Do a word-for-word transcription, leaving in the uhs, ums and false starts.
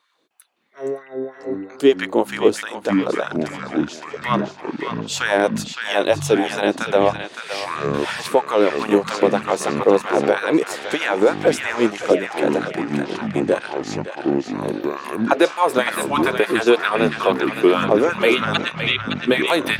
vé pé config osztályintán van saját ilyen egyszerű üzenete, de ha egy fokkal olyan bonyolultabbat akarsz, akkor az már be. Figyelj, WordPress-nél mindig adni kell telepíteni mindenre. Hát de az meg, hogy te egy ötlen, ha nem tudok külön. Meg annyit